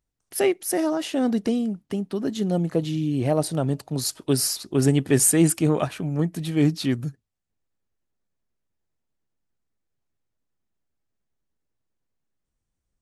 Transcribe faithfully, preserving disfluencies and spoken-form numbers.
Pra você, pra você relaxando. E tem, tem toda a dinâmica de relacionamento com os, os, os N P Cs que eu acho muito divertido.